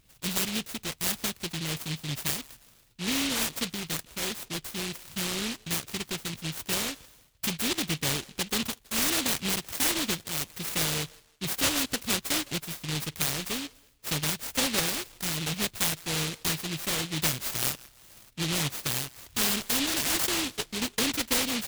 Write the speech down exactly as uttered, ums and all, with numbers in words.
And how do you keep your affective emotions in check? We want to be the place where teens turn that critical thinking skill to do the debate, but then to honor that metabolism act to say, you still like the culture, which is the musicology, so that's still there, and the hip-hop way, and so you say, you don't stop, you won't stop. Um, and then also integrating